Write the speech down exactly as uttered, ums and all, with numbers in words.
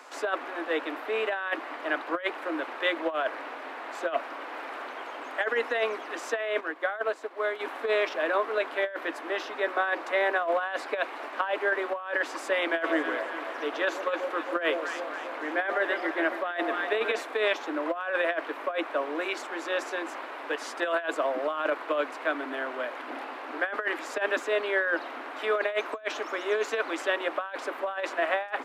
something that they can feed on and a break from the big water. So everything the same regardless of where you fish. I don't really care if it's Michigan, Montana, Alaska, high dirty water, it's the same everywhere. They just look for breaks. Remember that you're going to find the biggest fish in the water that have to fight the least resistance, but still has a lot of bugs coming their way. Remember, if you send us in your Q and A question, if we use it, we send you a box of flies and a hat.